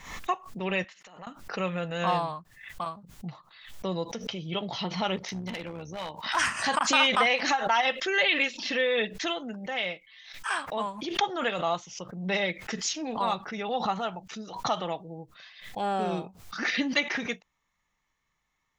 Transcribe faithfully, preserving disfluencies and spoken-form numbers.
팝 노래 듣잖아? 그러면은 어, 어. 뭐, 넌 어떻게 이런 가사를 듣냐 이러면서 같이 내가 나의 플레이리스트를 틀었는데 어, 어. 힙합 노래가 나왔었어. 근데 그 친구가 어. 그 영어 가사를 막 분석하더라고. 어. 그, 근데 그게